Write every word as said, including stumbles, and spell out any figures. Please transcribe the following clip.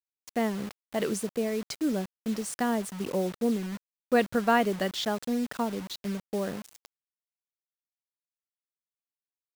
found that it was the fairy Tula in disguise of the old woman who had provided that sheltering cottage in the forest.